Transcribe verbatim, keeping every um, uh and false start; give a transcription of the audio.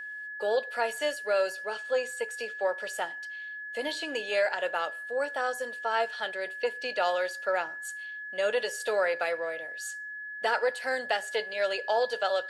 Gold prices rose roughly sixty-four percent, finishing the year at about four thousand five hundred fifty dollars per ounce, noted a story by Reuters. That return bested nearly all developed